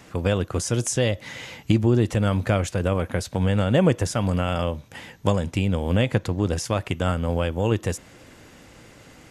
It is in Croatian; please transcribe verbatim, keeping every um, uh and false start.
veliko srce i budite nam, kao što je Davorka spomenuo, nemojte samo na Valentinu, neka to bude svaki dan, ovaj, volite